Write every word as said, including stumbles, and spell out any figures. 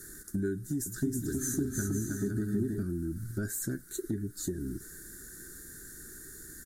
Le district de Fontaine est baigné par le Bassac et le Thiene.